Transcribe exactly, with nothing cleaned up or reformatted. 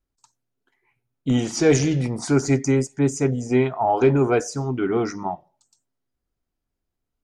Il s'agit d'une société spécialisée en rénovation de logements.